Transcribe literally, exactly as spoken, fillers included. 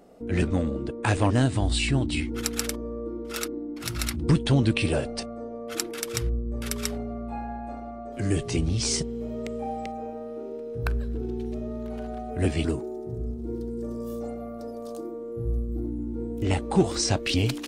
Le monde avant l'invention du bouton de culotte. Le tennis. Le vélo. La course à pied.